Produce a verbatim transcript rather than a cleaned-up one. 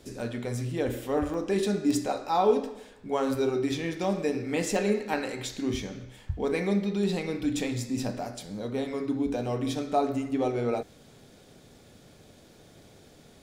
As you can see here, first rotation, distal out. Once the rotation is done, then mesial in and extrusion. What I'm going to do is I'm going to change this attachment. Okay, I'm going to put an horizontal gingival bevel